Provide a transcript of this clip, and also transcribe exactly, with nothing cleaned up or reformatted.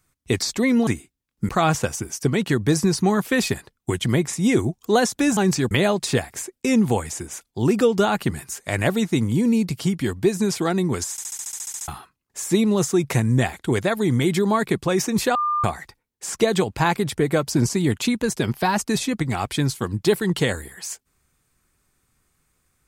It streamlines processes to make your business more efficient, which makes you less busy. Your mail checks, invoices, legal documents, and everything you need to keep your business running with seamlessly connect with every major marketplace in Shopcart. Schedule package pickups and see your cheapest and fastest shipping options from different carriers.